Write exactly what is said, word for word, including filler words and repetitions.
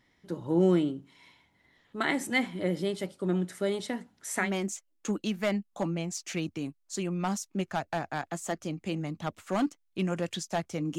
muito ruim. Mas, né, a gente aqui, como é muito fã, a gente já sai. To even commence trading. So you must make a, a, a certain payment up front in order to start engaging.